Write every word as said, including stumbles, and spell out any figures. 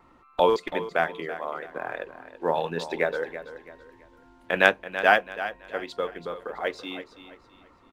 always keep in the back of your mind that we're all in this together. And that and that, that can be spoken both for High Seas